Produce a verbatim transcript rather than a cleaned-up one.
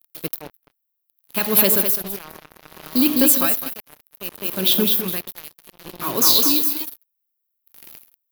betroffen. Herr Professor Zwier, liegt das heutige von Schnupfen bei Kleinen ausschließlich